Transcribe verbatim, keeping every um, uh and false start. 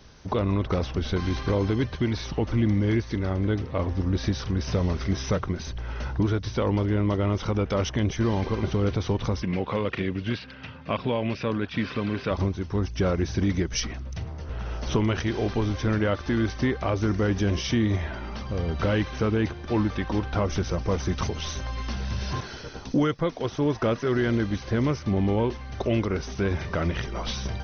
უკანონოდ გასხვისების ბრალდებით თბილისის ყოფილი მერის წინააღმდეგ აღძრული სისხლის სამართლის საქმეს. რუსეთის წარმომადგენელმა განაცხადა ტაშკენტში, რომ ამ ქვეყნის ორი ათას ოთხასი მოქალაქე იბრძვის ახლო აღმოსავლეთში ისლამური სახელმწიფოს ჯარის რიგებში. სომეხი ოპოზიციონერი აქტივისტი აზერბაიჯანში გაიქცა და იქ პოლიტიკურ თავშესაფარს ითხოვს. უეფა კოსოვოს გაწევრიანების თემას მომავალ კონგრესზე განიხილავს.